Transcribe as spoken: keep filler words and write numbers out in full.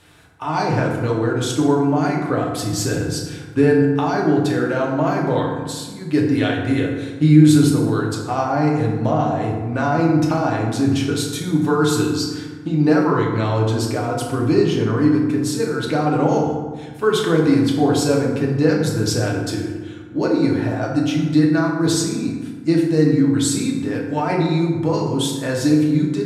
I have nowhere to store my crops, he says. Then I will tear down my barns. You get the idea. He uses the words I and my nine times in just two verses. He never acknowledges God's provision or even considers God at all. First Corinthians four seven condemns this attitude. What do you have that you did not receive? If then you received it, why do you boast as if you did